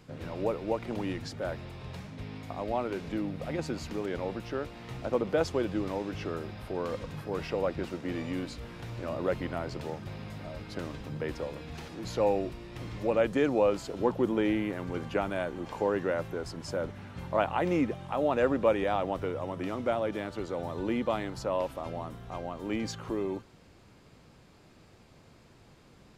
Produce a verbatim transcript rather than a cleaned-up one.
You know, what, what can we expect? I wanted to do, I guess it's really an overture. I thought the best way to do an overture for, for a show like this would be to use, you know, a recognizable uh, tune from Beethoven. So what I did was work with Lee and with Jeanette, who choreographed this, and said, all right, I need, I want everybody out. I want the, I want the young ballet dancers. I want Lee by himself. I want, I want Lee's crew.